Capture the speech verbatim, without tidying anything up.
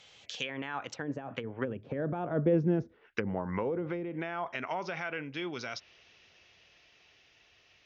care now. It turns out they really care about our business. They're more motivated now. And all I had them do was ask